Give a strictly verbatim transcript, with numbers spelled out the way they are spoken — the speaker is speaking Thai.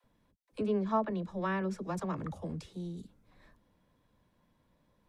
จริงๆชอบอันนี้เพราะว่ารู้สึกว่าจังหวะมันคงที่